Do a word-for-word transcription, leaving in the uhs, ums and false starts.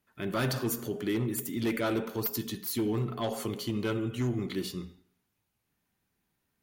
Ein weiteres Problem ist die illegale Prostitution auch von Kindern und Jugendlichen.